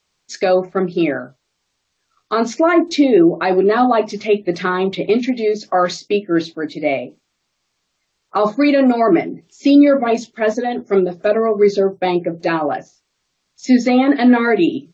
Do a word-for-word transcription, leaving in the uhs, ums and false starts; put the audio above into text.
go from here. On slide two, I would now like to take the time to introduce our speakers for today. Alfreda Norman, Senior Vice President from the Federal Reserve Bank of Dallas. Suzanne Anardi,